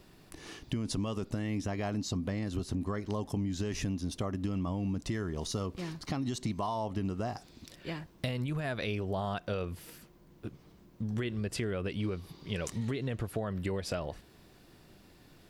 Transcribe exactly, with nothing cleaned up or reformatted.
doing some other things. I got in some bands with some great local musicians and started doing my own material. So yeah. it's kind of just evolved into that. Yeah. And you have a lot of written material that you have, you know, written and performed yourself.